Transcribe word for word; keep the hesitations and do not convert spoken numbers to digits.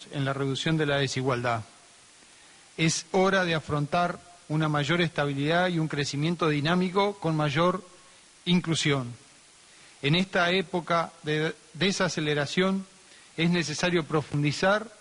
en la reducción de la desigualdad. Es hora de afrontar una mayor estabilidad y un crecimiento dinámico con mayor inclusión. En esta época de desaceleración es necesario profundizar